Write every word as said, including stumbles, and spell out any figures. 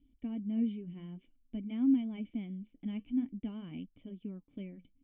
god knows you have. but now my life ends, and i cannot die till you are cleared.